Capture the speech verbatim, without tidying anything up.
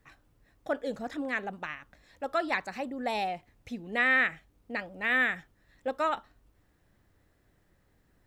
คนอื่นเขาทำงานลำบากแล้วก็อยากจะให้ดูแลผิวหน้าหนังหน้าแล้วก็